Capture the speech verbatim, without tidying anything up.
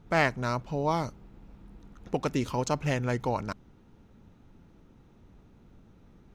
แปลกนะเพราะว่าปกติเขาจะแพลนอะไรก่อนนะ